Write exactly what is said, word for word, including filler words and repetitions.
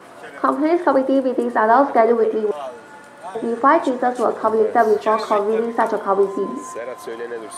Companies committee meetings are now scheduled weekly. We find reasons to a committee before convening such a committee.